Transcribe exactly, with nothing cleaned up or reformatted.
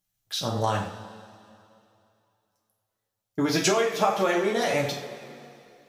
online. It was a joy to talk to Irina and